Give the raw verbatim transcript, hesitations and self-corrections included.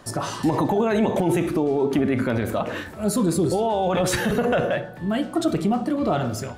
まあここが今コンセプトを決めていく感じですか？そうですそうです。おお、わかりました。まあ一個ちょっと決まってることがあるんですよ。